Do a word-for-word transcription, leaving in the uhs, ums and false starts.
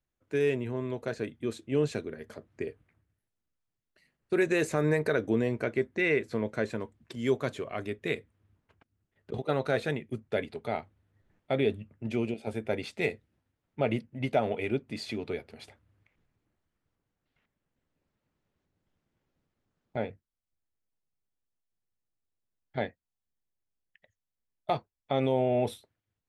で、日本の会社よしよん社ぐらい買って、それでさんねんからごねんかけて、その会社の企業価値を上げて、で他の会社に売ったりとか、あるいは上場させたりして、まあ、リ、リターンを得るっていう仕事をやってました。はい。はい。あ、あのー